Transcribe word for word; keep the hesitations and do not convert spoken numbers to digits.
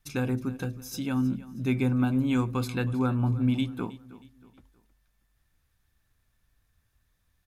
la reputacion de Germanio post la Dua mondmilito.